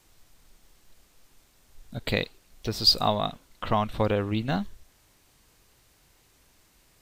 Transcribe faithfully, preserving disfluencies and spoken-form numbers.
Okay, this is our crown for the arena.